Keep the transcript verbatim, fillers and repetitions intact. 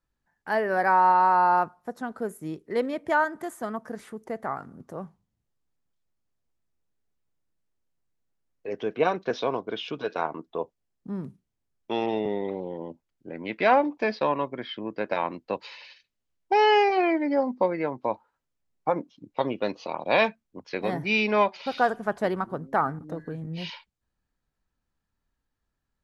Allora, facciamo così. Le mie piante sono cresciute tanto. Le tue piante sono cresciute tanto. Mm. Mm, le mie piante sono cresciute tanto. Eh, vediamo un po', vediamo un po'. Fammi, fammi pensare, eh? Un Eh, secondino. qualcosa che faccia rima con tanto, quindi.